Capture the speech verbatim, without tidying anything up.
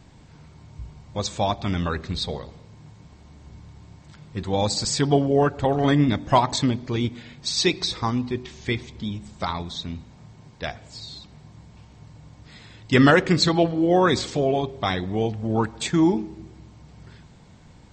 was fought on American soil. It was a civil war totaling approximately six hundred fifty thousand deaths. The American Civil War is followed by World War Two,